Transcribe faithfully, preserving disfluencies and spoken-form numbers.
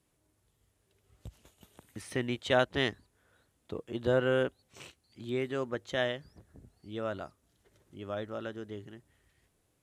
इससे नीचे आते हैं तो इधर ये जो बच्चा है, ये वाला, ये वाइट वाला जो देख रहे हैं,